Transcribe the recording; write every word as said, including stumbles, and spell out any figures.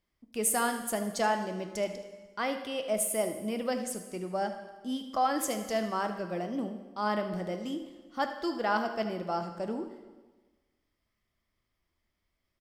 Kisan Sanchar limited IKSL ನಿರ್ವಹಿಸುತ್ತಿರುವ ಈ call centre ಮಾರ್ಗಗಳನ್ನು ಆರಂಭದಲ್ಲಿ ಹತ್ತು ಗ್ರಾಹಕ ನಿರ್ವಾಹಕರು